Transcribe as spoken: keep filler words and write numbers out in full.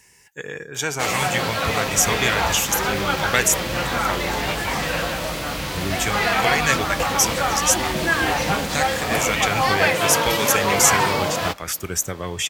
że zarządził on to nie sobie, ale też wszystkim obecnym ludziom kolejnego takiego samego zestawu. Tak zaczęto jakby z powodzeniem serwować napas, które stawało się